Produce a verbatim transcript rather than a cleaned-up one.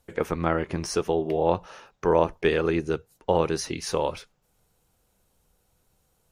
of American Civil War brought Bailey the orders he sought.